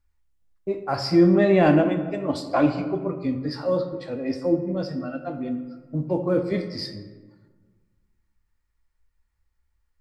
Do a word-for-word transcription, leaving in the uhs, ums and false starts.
Eh, ha sido medianamente nostálgico porque he empezado a escuchar esta última semana también un poco de cincuenta Cent.